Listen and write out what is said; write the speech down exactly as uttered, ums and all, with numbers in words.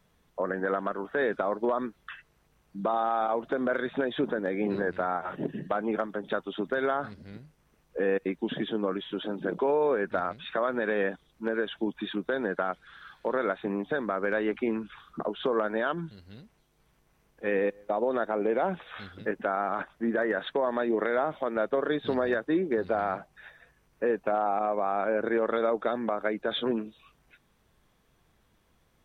orain dela hamar urte, eta orduan, ba, aurten berriz nahi zuten egin, eta ba, nigan pentsatu zutela, e, ikuskizun hori zuzentzeko, eta pixka bat nire, nire esku utzi zuten, eta horrela zen nintzen, ba, beraiekin auzolanean, e, Gabonak aldera, eta bidai asko Amaiurrera, joan da etorri, Zumaiatik, eta eta ba, herri horre daukan ba, gaitasun